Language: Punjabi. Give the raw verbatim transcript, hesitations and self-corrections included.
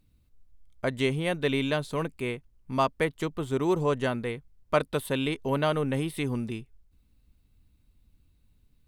ਅਜਿਹੀਆਂ ਦਲੀਲਾਂ ਸੁਣ ਕੇ ਮਾਪੇ ਚੁੱਪ ਜ਼ਰੂਰ ਹੋ ਜਾਂਦੇ, ਪਰ ਤਸੱਲੀ ਉਹਨਾਂ ਨੂੰ ਨਹੀਂ ਸੀ ਹੁੰਦੀ.